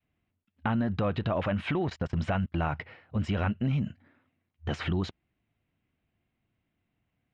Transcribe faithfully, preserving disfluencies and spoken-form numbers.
Anne deutete auf ein Floß, das im Sand lag, und sie rannten hin. Das Floß